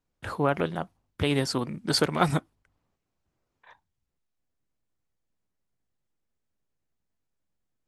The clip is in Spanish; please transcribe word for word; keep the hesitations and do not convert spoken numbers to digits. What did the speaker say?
jugarlo en la Play de su, de su hermano.